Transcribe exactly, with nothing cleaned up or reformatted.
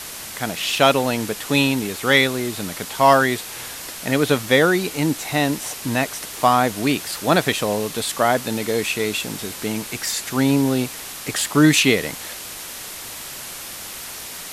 kind of shuttling between the Israelis and the Qataris. And it was a very intense next five weeks. One official described the negotiations as being extremely excruciating.